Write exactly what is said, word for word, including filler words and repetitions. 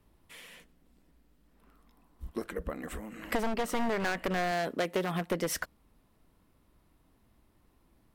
Look it up on your phone. Because I'm guessing they're not gonna, like, they don't have to disclose